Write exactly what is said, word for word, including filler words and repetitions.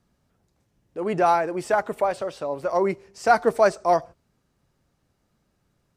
That we die, that we sacrifice ourselves, that we sacrifice our